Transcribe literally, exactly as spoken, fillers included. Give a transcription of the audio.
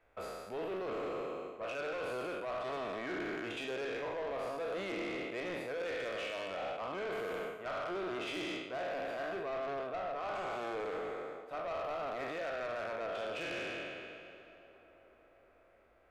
bozulur. Başarımın sırrı bahçenin büyük işçileri çok olmasında değil, benim severek çalışmamda. Anlıyorsun? Yaptığın işi ben kendi varlığından daha çok seviyorum. Sabahtan gece yarılarına kadar çalışır.